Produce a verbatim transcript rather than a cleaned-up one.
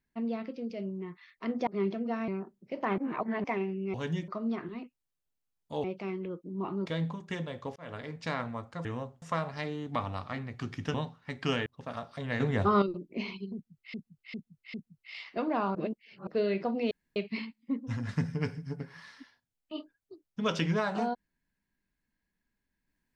tham gia cái chương trình à, Anh Chàng Ngàn Chông Gai, à, cái tài năng ông ấy càng Hình như công nhận ấy, ồ, ngày càng được mọi người cái anh Quốc Thiên này có phải là anh chàng mà các kiểu fan hay bảo là anh này cực kỳ thân không? Hay cười, có phải anh này không nhỉ? ờ đúng rồi, cười công nghiệp. Nhưng mà chính ra nhé, ờ